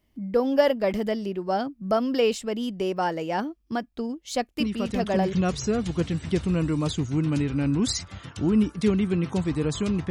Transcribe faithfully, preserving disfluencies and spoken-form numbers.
ಡೊಂಗರ್‌ಗಢದಲ್ಲಿರುವ ಬಂಬ್ಲೇಶ್ವರಿ ದೇವಾಲಯ ಮತ್ತು ಶಕ್ತಿಪೀಠಗಳ